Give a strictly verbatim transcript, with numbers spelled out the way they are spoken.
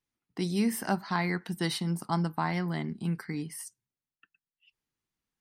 The use of higher positions on the violin increased.